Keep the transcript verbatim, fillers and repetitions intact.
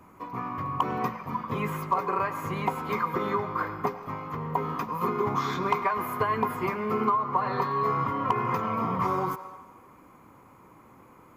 Из-под российских вьюг в душный Константинополь